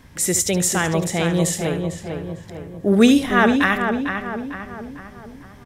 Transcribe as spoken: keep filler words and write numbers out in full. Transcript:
existing simultaneously. We have